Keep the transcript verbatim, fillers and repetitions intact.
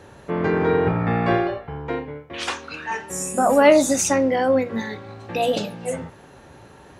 But where does the sun go when the day ends?